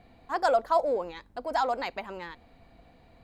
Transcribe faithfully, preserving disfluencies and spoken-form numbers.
ถ้าเกิดรถเข้าอู่อย่างเงี้ยแล้วกูจะเอารถไหนไปทำงาน